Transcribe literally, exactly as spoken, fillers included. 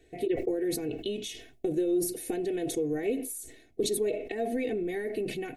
executive orders on each of those fundamental rights, which is why every American cannot